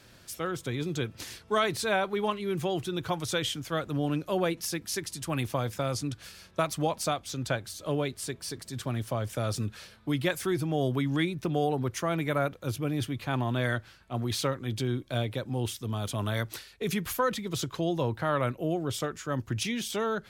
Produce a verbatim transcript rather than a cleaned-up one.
It's Thursday, isn't it? Right, uh, we want you involved in the conversation throughout the morning. oh eight six, six oh, twenty-five thousand. That's WhatsApps and texts. oh eight six, six oh, twenty-five thousand. We get through them all. We read them all, and we're trying to get out as many as we can on air, and we certainly do uh, get most of them out on air. If you prefer to give us a call, though, Caroline Orr, researcher and producer,